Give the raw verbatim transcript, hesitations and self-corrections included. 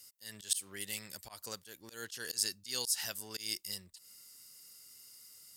in just reading apocalyptic literature is it deals heavily in